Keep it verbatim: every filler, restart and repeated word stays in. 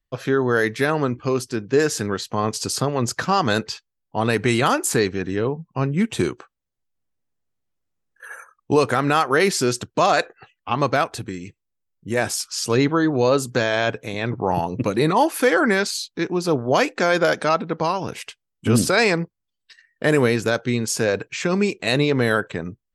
here where a gentleman posted this in response to someone's comment on a Beyonce video on YouTube. Look, I'm not racist, but I'm about to be. Yes, slavery was bad and wrong, but in all fairness, it was a white guy that got it abolished. Just mm. saying. Anyways, that being said, show me any American